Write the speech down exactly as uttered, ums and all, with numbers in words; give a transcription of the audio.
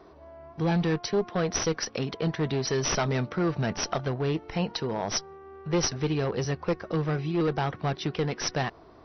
Blender two point six eight introduces some improvements of the weight paint tools. This video is a quick overview about what you can expect.